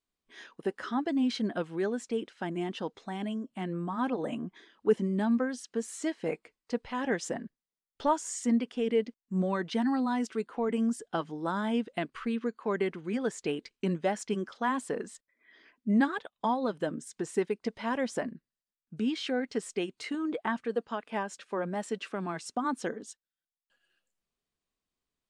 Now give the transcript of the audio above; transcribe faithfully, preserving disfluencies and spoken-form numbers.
With a combination of real estate financial planning and modeling with numbers specific to Patterson, plus syndicated, more generalized recordings of live and pre-recorded real estate investing classes, not all of them specific to Patterson. Be sure to stay tuned after the podcast for a message from our sponsors.